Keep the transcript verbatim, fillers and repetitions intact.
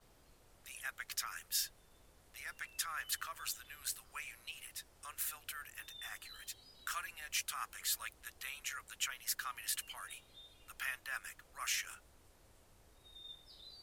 The Epic Times. The Epic Times covers the news the way you need it, unfiltered and accurate. Cutting-edge topics like the danger of the Chinese Communist Party, the pandemic, Russia,